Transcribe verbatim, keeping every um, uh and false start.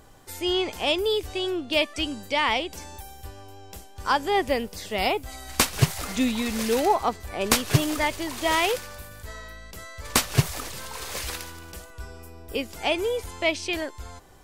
seen anything getting dyed other than thread? Do you know of anything that is dyed? Is any special